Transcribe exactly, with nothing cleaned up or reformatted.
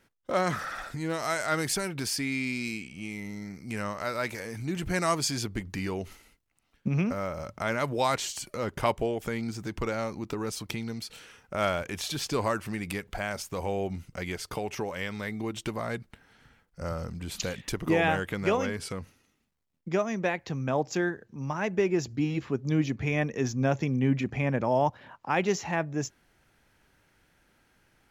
Uh, you know, I, I'm excited to see, you, you know, I, like New Japan obviously is a big deal. Mm-hmm. Uh, and I've watched a couple things that they put out with the Wrestle Kingdoms. Uh, it's just still hard for me to get past the whole, I guess, cultural and language divide. Um, just that typical yeah, American that going, way. So going back to Meltzer, my biggest beef with New Japan is nothing New Japan at all. I just have this